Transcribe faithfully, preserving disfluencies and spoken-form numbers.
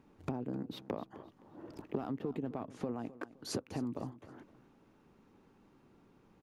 balance, but like I'm talking about for like September.